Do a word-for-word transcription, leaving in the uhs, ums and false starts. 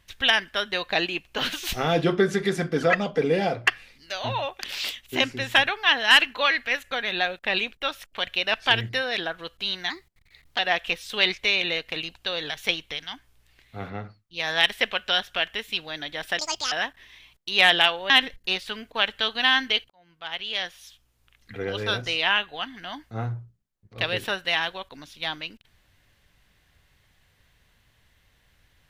plantas de eucaliptos. Ah, yo pensé que se empezaron a pelear. No, sí, se sí, empezaron sí. a dar golpes con el eucalipto porque era parte sí. de la rutina para que suelte el eucalipto el aceite, ¿no? Ajá. Y a darse por todas partes y bueno, ya salió. Y a la hora es un cuarto grande con varias Regaderas. cosas de agua, ¿no? Ah, okay. Cabezas de agua, como se llamen.